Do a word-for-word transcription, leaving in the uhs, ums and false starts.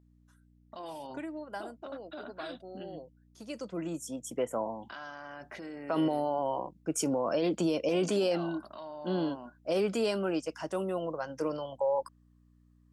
어. 그리고 나는 또 그거 말고 음. 기계도 돌리지, 집에서. 아, 그. 그니까 뭐, 그치, 뭐, 엘디엠, 엘디엠, 어, 어. 음, 엘디엠을 이제 가정용으로 만들어 놓은 거.